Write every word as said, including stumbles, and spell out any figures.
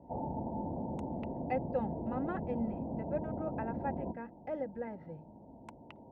etɔ̃, mama ene, teƒeɖoɖo alafa ɖeka ele blaeve.